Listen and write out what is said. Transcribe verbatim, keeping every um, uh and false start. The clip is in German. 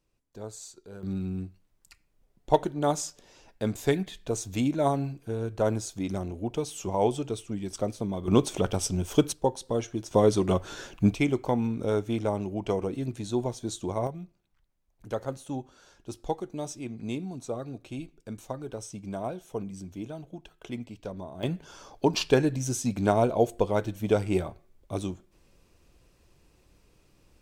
Das ähm, Pocket N A S empfängt das W L A N äh, deines W L A N-Routers zu Hause, das du jetzt ganz normal benutzt. Vielleicht hast du eine Fritzbox beispielsweise oder einen Telekom-W L A N-Router oder irgendwie sowas wirst du haben. Da kannst du das Pocket N A S eben nehmen und sagen, okay, empfange das Signal von diesem W L A N-Router, klinke ich da mal ein und stelle dieses Signal aufbereitet wieder her. Also